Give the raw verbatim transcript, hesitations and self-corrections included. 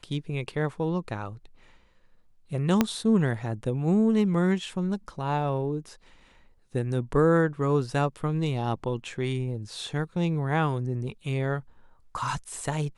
keeping a careful lookout. And no sooner had the moon emerged from the clouds than the bird rose up from the apple tree and, circling round in the air, caught sight